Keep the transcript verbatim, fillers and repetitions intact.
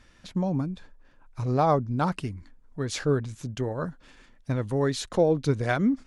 At this moment, a loud knocking was heard at the door, and a voice called to them,